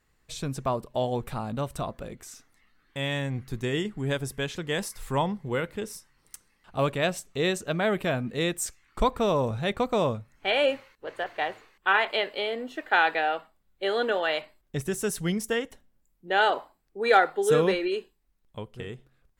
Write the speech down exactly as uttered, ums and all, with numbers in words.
questions about all kind of topics. And today we have a special guest from where, Chris? Our guest is American. It's Coco. Hey, Coco. Hey, what's up, guys? I am in Chicago, Illinois. Is this a swing state? No, we are blue, so, baby. Okay.